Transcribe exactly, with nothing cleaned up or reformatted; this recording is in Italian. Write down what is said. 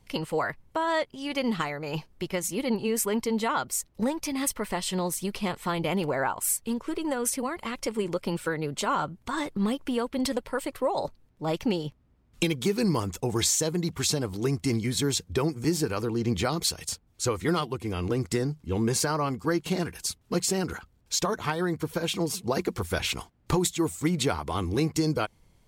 looking for. But you didn't hire me because you didn't use LinkedIn Jobs. LinkedIn has professionals you can't find anywhere else, including those who aren't actively looking for a new job, but might be open to the perfect role, like me. In a given month, over seventy percent of LinkedIn users don't visit other leading job sites. So if you're not looking on LinkedIn, you'll miss out on great candidates, like Sandra. Start hiring professionals like a professional. Post your free job on linkedin dot com.